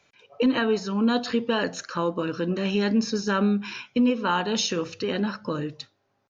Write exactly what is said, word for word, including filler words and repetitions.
In Arizona trieb er als Cowboy Rinderherden zusammen, in Nevada schürfte er nach Gold.